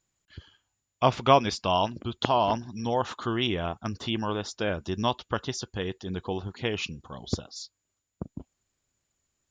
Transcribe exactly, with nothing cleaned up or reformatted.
Afghanistan, Bhutan, North Korea and Timor-Leste did not participate in the qualification process.